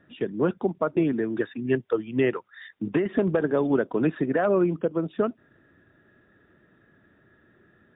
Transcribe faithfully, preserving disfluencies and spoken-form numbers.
no es compatible un yacimiento minero de esa envergadura, con ese grado de intervención,